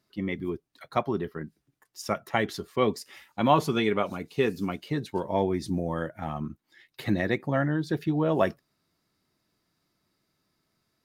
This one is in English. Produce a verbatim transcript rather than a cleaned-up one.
maybe with a couple of different types of folks. I'm also thinking about my kids. My kids were always more um, kinetic learners, if you will, like